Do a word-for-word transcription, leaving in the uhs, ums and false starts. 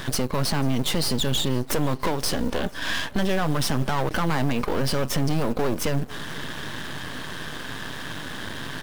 结构上面确实就是这么构成的。那就让我想到我刚来美国的时候，曾经有过一件